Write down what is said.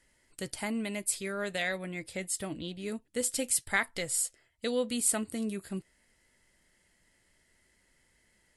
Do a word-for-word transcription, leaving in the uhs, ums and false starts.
The ten minutes here or there when your kids don't need you, this takes practice. It will be something you can